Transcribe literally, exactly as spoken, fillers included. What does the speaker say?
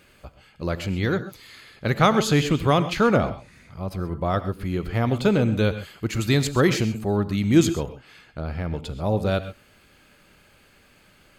election year, and a conversation with Ron Chernow, author of a biography of Hamilton, and uh, which was the inspiration for the musical uh, Hamilton. All of that